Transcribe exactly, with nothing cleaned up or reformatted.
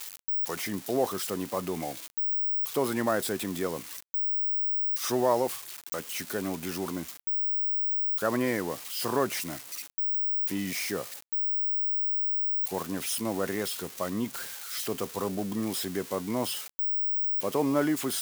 Очень плохо, что не подумал. Кто занимается этим делом? Шувалов, отчеканил дежурный. Ко мне его, срочно. И еще. Корнев снова резко паник, что-то пробубнил себе под нос. Потом, налив из